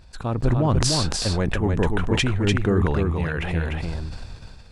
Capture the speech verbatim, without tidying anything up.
Scott but once, once and went to a brook which he heard gurgling near at hand.